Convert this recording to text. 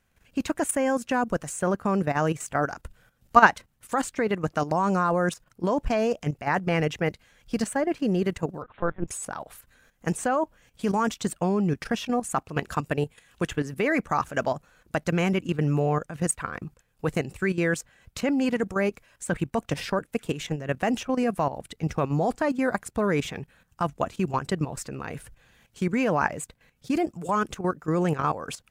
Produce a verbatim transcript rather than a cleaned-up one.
He took a sales job with a Silicon Valley startup. But, frustrated with the long hours, low pay, and bad management, he decided he needed to work for himself. And so, he launched his own nutritional supplement company, which was very profitable, but demanded even more of his time. Within three years, Tim needed a break, so he booked a short vacation that eventually evolved into a multi-year exploration of what he wanted most in life. He realized he didn't want to work grueling hours